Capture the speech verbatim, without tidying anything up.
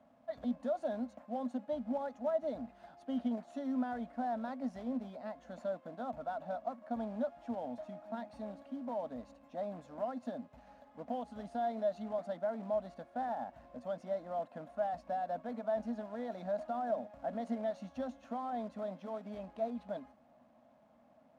He doesn't want a big white wedding. Speaking to Marie Claire magazine, the actress opened up about her upcoming nuptials to Klaxons keyboardist James Wrighton, reportedly saying that she wants a very modest affair. The twenty-eight-year-old confessed that a big event isn't really her style, admitting that she's just trying to enjoy the engagement